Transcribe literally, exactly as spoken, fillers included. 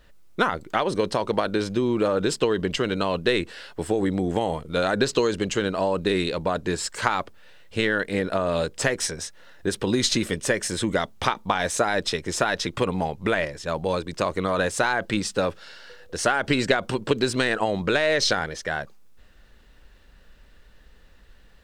Nah, I was going to talk about this dude. Uh, this story been trending all day before we move on. The, this story's been trending all day about this cop here in uh, Texas, this police chief in Texas who got popped by a side chick. His side chick put him on blast. Y'all boys be talking all that side piece stuff. The side piece got put, put this man on blast, Shiny Scott.